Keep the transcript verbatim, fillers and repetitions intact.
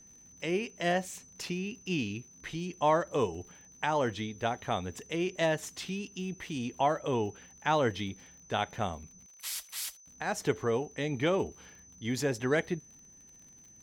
A S T E P R O allergy dot com. That's A S T E P R O allergy dot com. Astepro and Go. Use as directed.